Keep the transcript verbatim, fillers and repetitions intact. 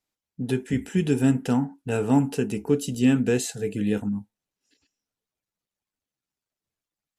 Depuis plus de vingt ans, la vente des quotidiens baisse régulièrement.